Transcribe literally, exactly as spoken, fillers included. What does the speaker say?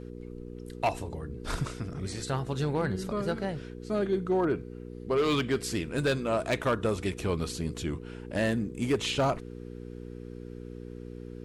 Awful Gordon. He's just an awful Jim Gordon. It's, it's okay. It's not a good Gordon. But it was a good scene. And then uh, Eckhart does get killed in this scene, too. And he gets shot